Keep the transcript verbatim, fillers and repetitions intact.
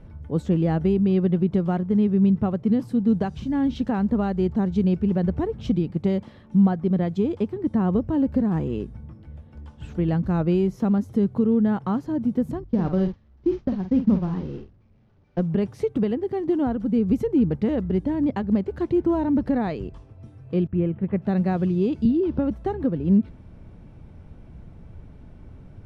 ඕස්ට්‍රේලියාවේ මේ වන විට වර්ධනය වෙමින් පවතින සුදු දක්ෂිණාංශික අන්තවාදයේ තර්ජනය පිළිබඳ පරීක්ෂණයකට මධ්‍යම රජයේ එකඟතාව පළ කරායේ. ශ්‍රී ලංකාවේ සමස්ත කුරුණා ආසාදිත සංඛ්‍යාව තිස්දහස ඉක්මවායේ. බ්‍රෙක්සිට් වෙළඳ ගණදෙනු අර්බුදයේ විසඳීමට බ්‍රිතාන්‍ය අගමැති කටයුතු ආරම්භ කරායේ. එල් පී එල් ක්‍රිකට් තරඟාවලියේ ඊයේ පැවති තරඟවලින්